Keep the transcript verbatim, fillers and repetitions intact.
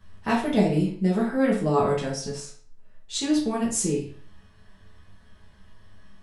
Aphrodite never heard of law or justice. She was born at sea.